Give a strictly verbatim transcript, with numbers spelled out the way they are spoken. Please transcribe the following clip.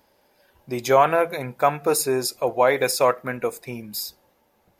The genre encompasses a wide assortment of themes.